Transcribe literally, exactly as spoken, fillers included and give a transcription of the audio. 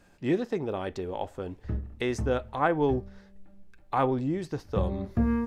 The other thing that I do often is that I will, I will use the thumb